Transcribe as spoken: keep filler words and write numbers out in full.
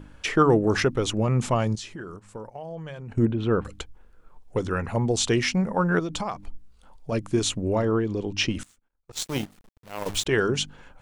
hero worship as one finds here for all men who deserve it, whether in humble station or near the top, like this wiry little chief, asleep, now upstairs,